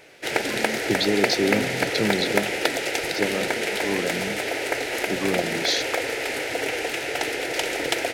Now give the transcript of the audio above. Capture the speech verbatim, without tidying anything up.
ibyerekeye itumizwa ry ababuranyi iburanisha